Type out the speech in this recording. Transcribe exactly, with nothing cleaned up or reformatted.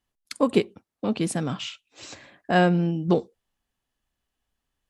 OK, OK, ça marche. Hem, bon